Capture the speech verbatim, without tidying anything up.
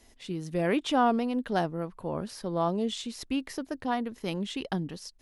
She is very charming and clever, of course, so long as she speaks of the kind of thing she understands.